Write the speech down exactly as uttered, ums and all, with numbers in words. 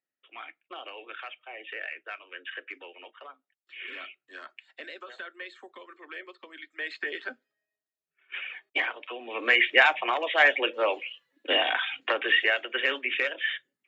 gemaakt. Nou, de hoge gasprijzen, ja, heeft daar nog een schepje bovenop gedaan. Ja, ja. En, en wat is nou het meest voorkomende probleem? Wat komen jullie het meest tegen? Ja, wat komen we het meest? Ja, van alles eigenlijk wel. Ja, dat is, ja, dat is heel divers.